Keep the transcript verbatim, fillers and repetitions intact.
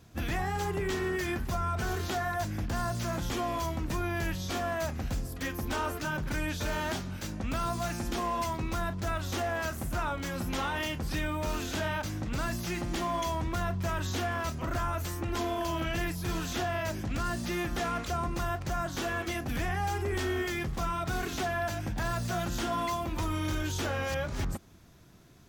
Верю и Фаберже, это шум выше, спецназ на крыше, на восьмом этаже, сами знаете уже. На седьмом этаже проснулись уже, на девятом этаже медведи и Фаберже, это шум выше.